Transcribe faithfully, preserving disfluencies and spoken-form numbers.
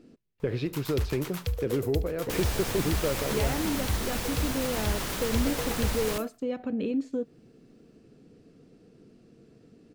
Jeg kan se, at du sidder og tænker. Jeg vil håbe, at jeg er bedst. Ja, men jeg, jeg synes, det er spændende, fordi det er jo også det, jeg på den ene side